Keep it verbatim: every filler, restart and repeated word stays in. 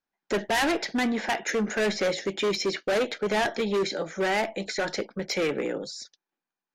The Barrett manufacturing process reduces weight without the use of rare, exotic materials.